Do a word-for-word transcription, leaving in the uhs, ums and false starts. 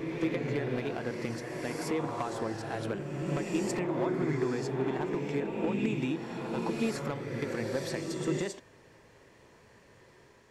we can clear many other things like saved passwords as well. But instead what we will do is we will have to clear only the uh, cookies from different websites. So just